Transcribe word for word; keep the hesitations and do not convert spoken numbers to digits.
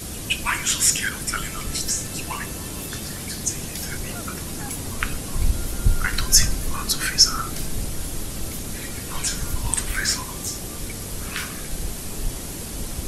Why are you so scared of telling her these? Why? I don't even know how to face her. I don't even know how to face her.